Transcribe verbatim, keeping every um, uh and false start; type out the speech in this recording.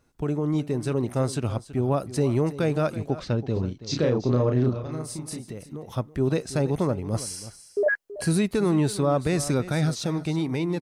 ポリゴン にてんゼロ に関する発表は全よんかいが予告されており、次回行われるガバナンスについての発表で最後となります。続いてのニュースは、ベースが開発者向けにメインネッ